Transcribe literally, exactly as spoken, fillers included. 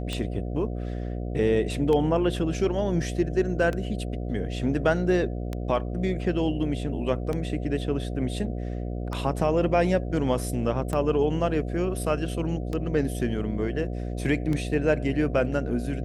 bir şirket bu. Ee, şimdi onlarla çalışıyorum ama müşterilerin derdi hiç bitmiyor. Şimdi ben de farklı bir ülkede olduğum için, uzaktan bir şekilde çalıştığım için hataları ben yapmıyorum aslında. Hataları onlar yapıyor. Sadece sorumluluklarını ben üstleniyorum böyle. Sürekli müşteriler geliyor benden özür